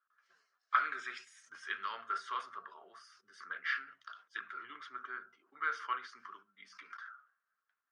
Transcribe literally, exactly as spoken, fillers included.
Angesichts des enormen Ressourcenverbrauchs des Menschen sind Verhütungsmittel die umweltfreundlichsten Produkte, die es gibt.